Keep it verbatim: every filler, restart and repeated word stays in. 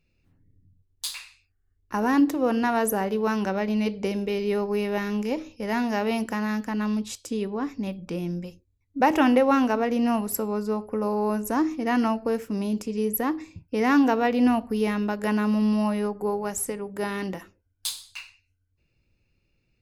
Abantu bonna bazaalibwa nga balina eddembe ery'obwebange era nga benkanankana mu kitiibwa n'eddembe. Batondebwa nga balina obusobozi okulowooza era n'okwefumiitiriza era nga balina okuyambagana mu mwoyo gw'obwasseruganda.